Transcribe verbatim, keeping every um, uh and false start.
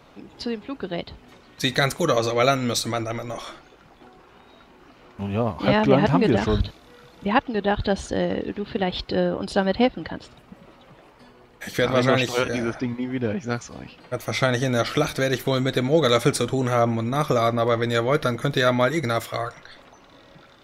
zu dem Fluggerät. Sieht ganz gut aus, aber landen müsste man damit noch. Ja, ja wir hatten haben gedacht, wir schon. Wir hatten gedacht, dass äh, du vielleicht äh, uns damit helfen kannst. Ich werde wahrscheinlich äh, dieses Ding nie wieder, ich sag's euch. Werd wahrscheinlich in der Schlacht werde ich wohl mit dem Ogerlöffel zu tun haben und nachladen, aber wenn ihr wollt, dann könnt ihr ja mal Igna fragen.